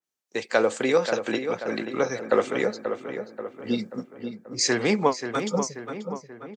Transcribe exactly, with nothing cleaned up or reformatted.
escalofríos, escalofríos, películas de escalofríos, escalofríos, escalofríos, y, y, y es el mismo, es el mismo, es el mismo, es el mismo.